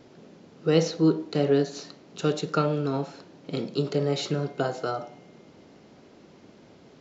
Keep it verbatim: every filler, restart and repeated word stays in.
Westwood Terrace Choa Chu Kang North and International Plaza